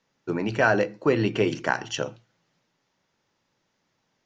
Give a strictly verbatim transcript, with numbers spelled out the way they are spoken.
Domenicale Quelli che il calcio.